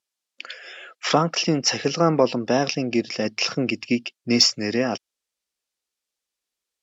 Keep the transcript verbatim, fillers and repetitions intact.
Франклийн цахилгаан болон байгалийн гэрэл адилхан гэдгийг нээснээрээ алдав.